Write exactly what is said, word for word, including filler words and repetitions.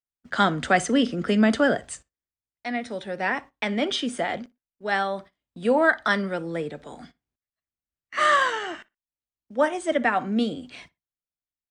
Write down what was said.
come twice a week and clean my toilets. And I told her that. And then she said, well, you're unrelatable. What is it about me